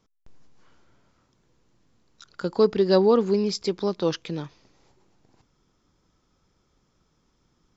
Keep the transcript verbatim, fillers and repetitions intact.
какой приговор вынести платошкина